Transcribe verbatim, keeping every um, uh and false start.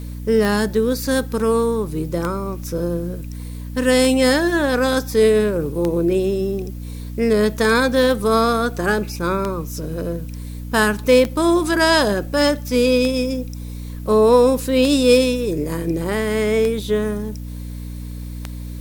La douce Providence régnera sur vos nids le temps de votre absence. Partez, pauvres petits, oh, fuyez la neige.